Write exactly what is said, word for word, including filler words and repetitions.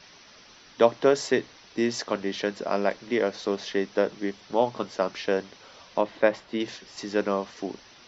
Doctors said these conditions are likely associated with more consumption of festive seasonal food.